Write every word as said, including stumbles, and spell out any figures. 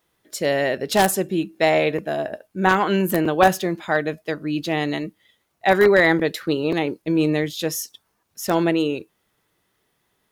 to the Chesapeake Bay, to the mountains in the western part of the region, and everywhere in between. I, I mean, there's just so many